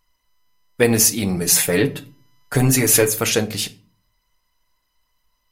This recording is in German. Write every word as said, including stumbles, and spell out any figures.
Wenn es Ihnen missfällt, können Sie es selbstverständlich